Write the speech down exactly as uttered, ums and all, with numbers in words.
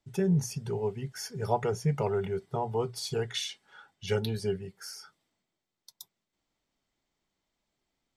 Le capitaine Sidorowicz est remplacé par le lieutenant Wojciech Januszewicz.